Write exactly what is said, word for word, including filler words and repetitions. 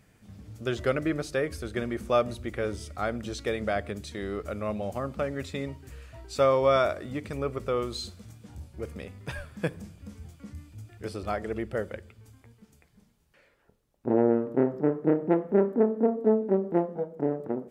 There's going to be mistakes, there's going to be flubs because I'm just getting back into a normal horn playing routine. So uh, you can live with those with me. This is not going to be perfect.